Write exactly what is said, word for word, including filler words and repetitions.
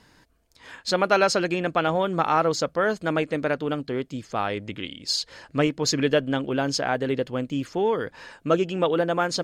Samantala sa lagay ng panahon, maaraw sa Perth na may temperaturang thirty-five degrees. May posibilidad ng ulan sa Adelaide at twenty-four. Magiging maulan naman sa